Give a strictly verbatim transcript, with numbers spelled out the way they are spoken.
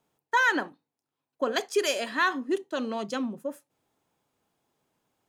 tanam ko laccire e haa hirtonno jamma fof